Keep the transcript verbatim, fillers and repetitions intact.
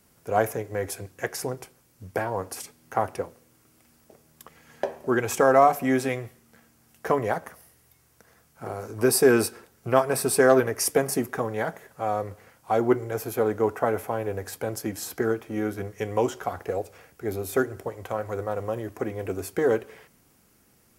that I think makes an excellent balanced cocktail. We're going to start off using cognac. Uh, this is not necessarily an expensive cognac. Um, I wouldn't necessarily go try to find an expensive spirit to use in, in most cocktails, because at a certain point in time where the amount of money you're putting into the spirit